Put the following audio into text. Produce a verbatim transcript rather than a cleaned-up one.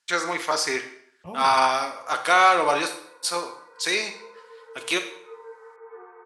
Es muy fácil. Oh. Ah, acá lo valioso, sí, aquí